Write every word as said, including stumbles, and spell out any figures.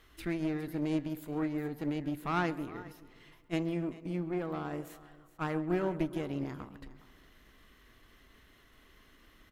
three years, it may be four years, it may be five years, and you, you realize, I will be getting out.